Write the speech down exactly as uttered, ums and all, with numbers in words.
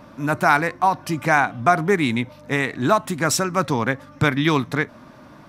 Natale Ottica Barberini e l'Ottica Salvatore per gli oltre